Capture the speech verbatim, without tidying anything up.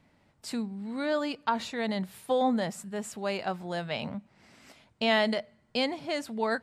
to really usher in in fullness this way of living. And in his work